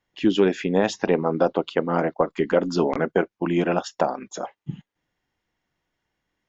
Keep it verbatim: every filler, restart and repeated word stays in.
Chiuso le finestre e mandato a chiamare qualche garzone per pulire la stanza.